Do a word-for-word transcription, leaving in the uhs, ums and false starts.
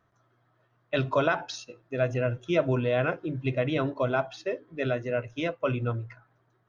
El col·lapse de la jerarquia booleana implicaria un col·lapse de la jerarquia polinòmica.